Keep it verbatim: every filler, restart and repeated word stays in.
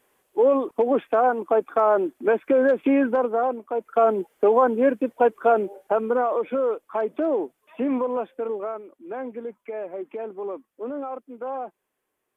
Ул сугыштан кайткан, Мәскәүгә съездлардан кайткан, туган жер дип кайткан, һәм менә ошо кайту символлаштырылган мәңгелеккә һәйкәл булып, уның артында